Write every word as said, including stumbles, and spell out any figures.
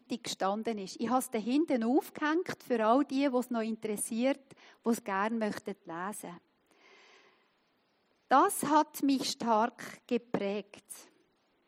Seite gestanden ist. Ich habe es da hinten aufgehängt für all die, die es noch interessiert, die es gerne möchten lesen. Das hat mich stark geprägt.